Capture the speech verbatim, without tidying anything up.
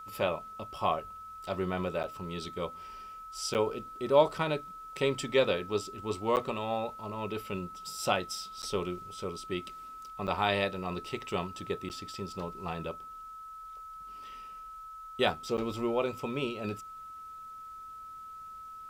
fell apart. I remember that from years ago. So it, it all kind of came together. It was it was work on all on all different sides, so to so to speak, on the hi-hat and on the kick drum to get the sixteenth note lined up. Yeah, so it was rewarding for me, and it's